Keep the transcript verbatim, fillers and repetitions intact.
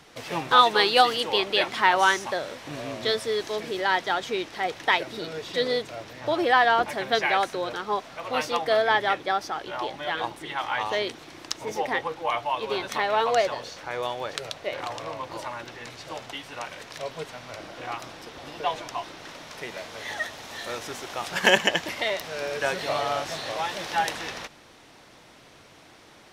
那我们用一点点台湾的，就是剥皮辣椒去代代替，就是剥皮辣椒成分比较多，然后墨西哥辣椒比较少一点这样子，所以试试看，一点台湾味的。台湾味。对。我们不常来这边，是我们第一次来。哦，不常来。对啊，到处跑，可以来。呃，试试看。对。いただきます。下一次。